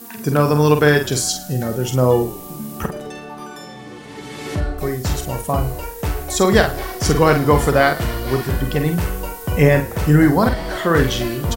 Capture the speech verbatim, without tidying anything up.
to know them a little bit. Just, you know, there's no... It's just more fun. So yeah, so go ahead and go for that with the beginning. And, you know, we want to encourage you